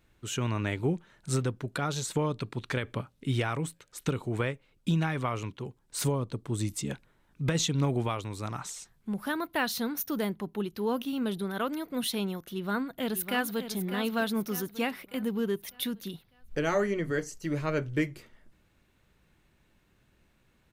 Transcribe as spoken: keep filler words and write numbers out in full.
дошъл на него, за да покаже своята подкрепа, ярост, страхове и най-важното – своята позиция. Беше много важно за нас. Мохамед Ашам, студент по политология и международни отношения от Ливан, е разказва, Ливан, е че разказва, най-важното за тях е да бъдат чути. In our university we have a big